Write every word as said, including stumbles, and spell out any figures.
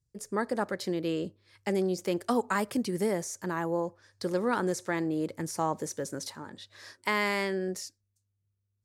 It's market opportunity. And then you think, oh, I can do this and I will deliver on this brand need and solve this business challenge. And